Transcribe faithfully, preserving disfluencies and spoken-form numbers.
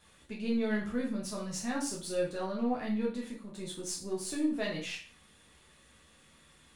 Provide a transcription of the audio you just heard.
Begin your improvements on this house, observed Eleanor, and your difficulties will soon vanish.